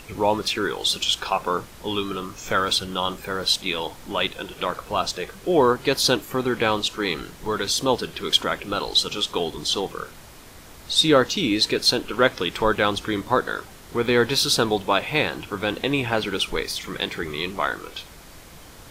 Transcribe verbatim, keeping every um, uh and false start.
raw materials such as copper, aluminum, ferrous and non-ferrous steel, light and dark plastic, or gets sent further downstream, where it is smelted to extract metals such as gold and silver. C R Ts get sent directly to our downstream partner, where they are disassembled by hand to prevent any hazardous waste from entering the environment.